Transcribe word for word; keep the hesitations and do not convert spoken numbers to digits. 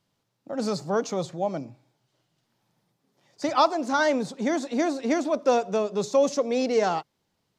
Notice this virtuous woman. See, oftentimes, here's, here's, here's what the, the, the social media